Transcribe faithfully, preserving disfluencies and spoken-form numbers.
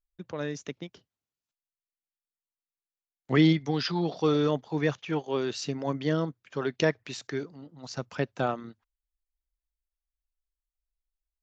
pour l'analyse technique. Oui, bonjour. Euh, en préouverture, euh, c'est moins bien sur le C A C puisqu'on on, s'apprête à,